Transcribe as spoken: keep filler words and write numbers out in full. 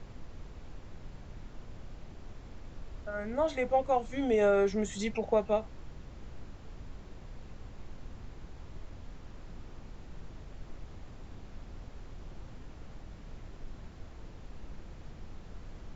Euh, non, je l'ai pas encore vu, mais euh, je me suis dit pourquoi pas.